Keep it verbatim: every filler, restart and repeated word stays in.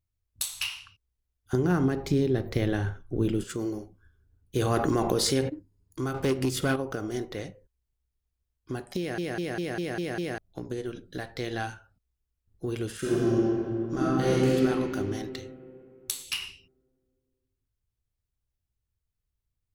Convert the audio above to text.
Anga ma tye latela wil ocung i ot moko cik ma pe gicwako gamente? Matia obedo latela wil ocung ma pe gicwako gamente?